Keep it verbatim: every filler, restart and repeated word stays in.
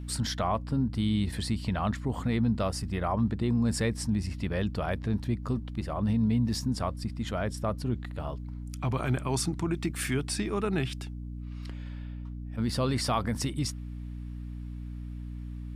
Staaten, die für sich in Anspruch nehmen, dass sie die Rahmenbedingungen setzen, wie sich die Welt weiterentwickelt. Bis anhin mindestens hat sich die Schweiz da zurückgehalten. Aber eine Außenpolitik führt sie oder nicht? Ja, wie soll ich sagen, sie ist